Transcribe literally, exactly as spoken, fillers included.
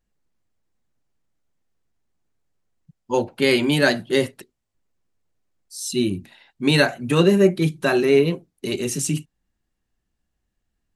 Ok, mira, este, sí, mira, yo desde que instalé eh, ese sistema,